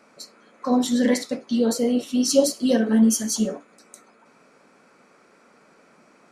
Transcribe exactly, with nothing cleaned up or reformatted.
con sus respectivos edificios y organización.